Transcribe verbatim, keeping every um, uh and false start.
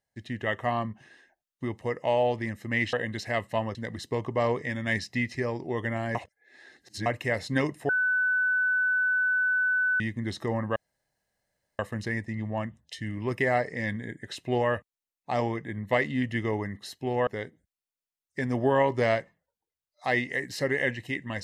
institute dot com. We'll put all the information and just have fun with it that we spoke about in a nice, detailed, organized podcast note for you. You can just go and reference anything you want to look at and explore. I would invite you to go and explore that in the world that I started educating myself